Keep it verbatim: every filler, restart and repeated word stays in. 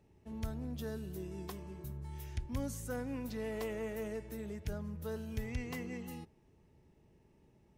ಮಂಜಲ್ಲಿ ಮುಸ್ಸಂಜೆ ತಿಳಿತಂಪಲ್ಲಿ